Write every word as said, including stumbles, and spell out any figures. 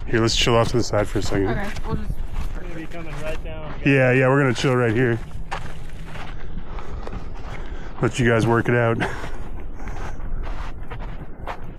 Here, let's chill off to the side for a second. Okay, we'll just... We're gonna be coming right down. Yeah, yeah, we're gonna chill right here. Let you guys work it out.